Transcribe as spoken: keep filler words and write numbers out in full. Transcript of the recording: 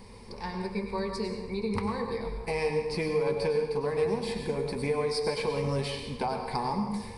I'm looking forward to meeting more of you. And to, uh, to, to learn English, go to voa special english dot com.